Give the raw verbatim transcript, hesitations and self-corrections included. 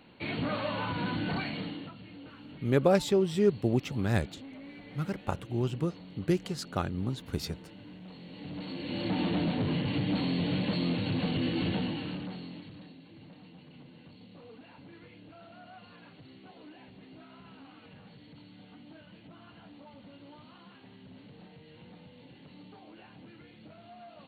مےٚ باسیوو ز بہٕ وٕچھِ میچ مگر پتہٕ گوس بہٕ بیٚکس کامہ منٛز پھٔسِتھ۔